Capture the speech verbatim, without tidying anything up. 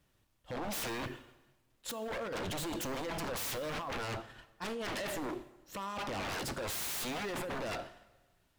同时，周二也就是昨天这个十二号呢 ，I M F 发表了这个十月份的